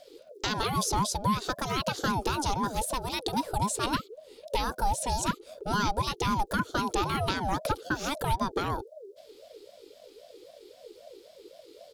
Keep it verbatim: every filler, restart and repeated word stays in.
আমাৰ ওচৰ চুবুৰীয়াসকলৰ এটা সন্তান জন্ম হৈছে বোলে তুমি শুনিছানে? তেওঁ কৈছিল যে মই বোলে তেওঁলোকৰ সন্তানৰ নাম ৰখাত সহায় কৰিব পাৰোঁ।